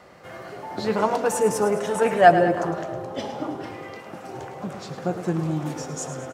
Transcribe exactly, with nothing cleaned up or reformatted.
J'ai vraiment passé une soirée très agréable avec toi. J'ai pas tellement aimé que ça, ça.